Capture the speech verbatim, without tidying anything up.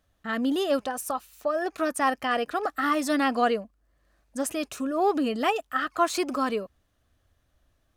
हामीले एउटा सफल प्रचार कार्यक्रम आयोजना गऱ्यौँ जसले ठुलो भिडलाई आकर्षित गऱ्यो।